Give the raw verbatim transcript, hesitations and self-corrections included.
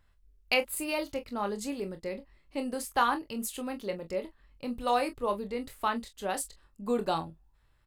HCL technology limited, Hindustan instrument limited, employee provident fund trust, Gurgaon